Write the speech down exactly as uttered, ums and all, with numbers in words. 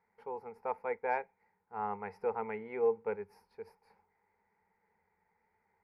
tools and stuff like that. Um, I still have my yield, but it's just